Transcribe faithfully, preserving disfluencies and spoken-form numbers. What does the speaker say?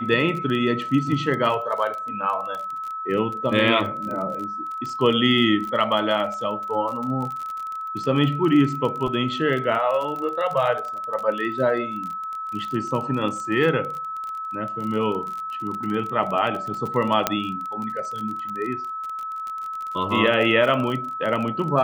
dentro e é difícil enxergar o trabalho final, né? Eu também é. né, escolhi trabalhar ser autônomo justamente por isso, para poder enxergar o meu trabalho. Assim, eu trabalhei já em instituição financeira, né? Foi meu, acho que meu primeiro trabalho. Assim, eu sou formado em comunicação e multimeios. Uhum. E aí era muito, era muito